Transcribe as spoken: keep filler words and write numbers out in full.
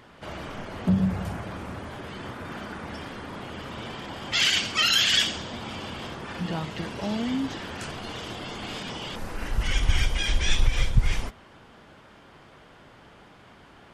Doctor Orange.